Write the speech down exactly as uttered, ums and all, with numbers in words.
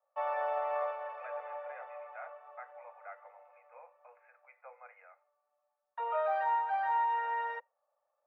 L'ajuntament Rehabilitat va col·laborar com a monitor al circuit del Maria.